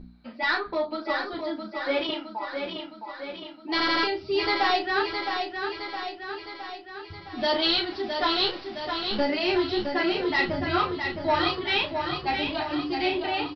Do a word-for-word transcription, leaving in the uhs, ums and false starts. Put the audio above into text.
Exam purpose also it is very important. Very very Now you can see the diagram. The diagram. The diagram. The diagram. The ray which is coming. The ray which is coming. That is your falling ray. That is your incident ray.